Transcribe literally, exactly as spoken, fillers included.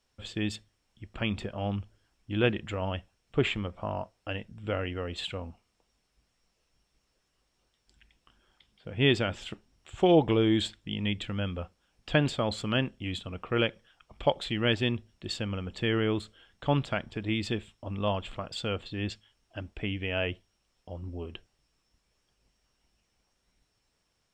surfaces, you paint it on, you let it dry, push them apart, and it's very, very strong. So here's our th four glues that you need to remember. Tensile cement used on acrylic, epoxy resin, dissimilar materials, contact adhesive on large flat surfaces, and P V A on wood.